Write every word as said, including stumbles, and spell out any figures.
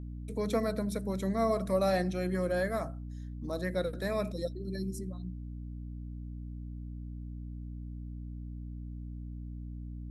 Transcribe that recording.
पूछो, मैं तुमसे पूछूंगा और थोड़ा एंजॉय भी हो रहेगा। मजे करते हैं और तैयारी हो जाएगी इसी बहाने।